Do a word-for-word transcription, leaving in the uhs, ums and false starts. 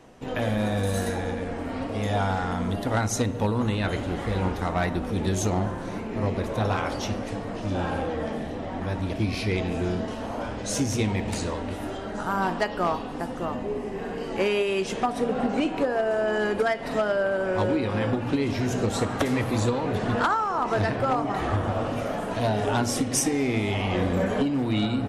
Euh, et un metteur en scène polonais avec lequel on travaille depuis deux ans, Robert Talarczyk, qui va diriger le sixième épisode. Ah, d'accord, d'accord. Et je pense que le public euh, doit être... Euh... Ah oui, on est bouclé jusqu'au septième épisode. Ah, bah d'accord. euh, un succès inouï.